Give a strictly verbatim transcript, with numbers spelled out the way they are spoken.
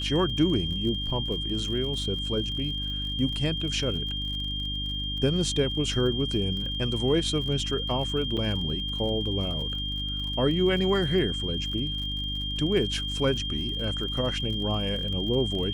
"It's your doing, you pump of Israel," said Fledgeby. "You can't have shut it." Then the step was heard within, and the voice of Mister Alfred Lamley called aloud, "Are you anywhere here, Fledgeby?" To which Fledgeby, after cautioning Riah in a low voice